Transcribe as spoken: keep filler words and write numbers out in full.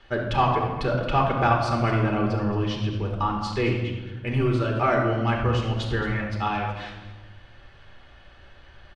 uh, talk to talk about somebody that I was in a relationship with on stage, and he was like, all right, well, my personal experience, I've